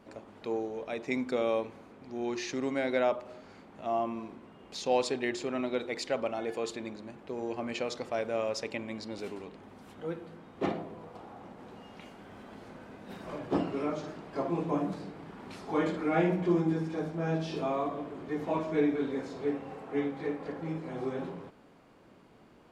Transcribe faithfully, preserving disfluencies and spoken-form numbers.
का। तो I think वो शुरू में अगर आप सौ से डेढ़ सौ रन अगर एक्स्ट्रा बना ले फर्स्ट इनिंग्स में तो हमेशा उसका फ़ायदा सेकेंड इनिंग्स में ज़रूर होता है। Rohit, couple of points. Quite a grind too in this test match. Uh, they fought very well yesterday. Great te- technique as well.